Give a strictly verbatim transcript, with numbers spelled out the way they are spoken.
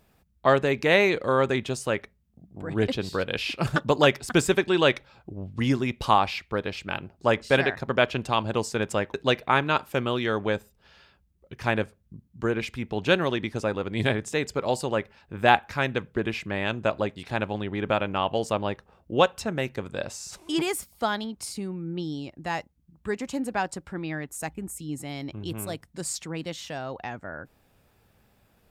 Are they gay or are they just like British? Rich and British? But like specifically like really posh British men, like sure. Benedict Cumberbatch and Tom Hiddleston. It's like like I'm not familiar with kind of British people generally because I live in the United States, but also like that kind of British man that like you kind of only read about in novels. I'm like, what to make of this? It is funny to me that Bridgerton's about to premiere its second season. Mm-hmm. It's like the straightest show ever.